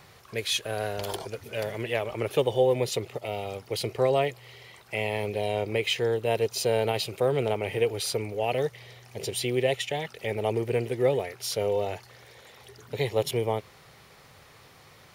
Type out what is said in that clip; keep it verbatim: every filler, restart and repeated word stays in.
Make uh, uh, I'm, yeah, I'm going to fill the hole in with some uh, with some perlite, and uh, make sure that it's uh, nice and firm. And then I'm going to hit it with some water and some seaweed extract, and then I'll move it into the grow light. So, uh, okay, let's move on.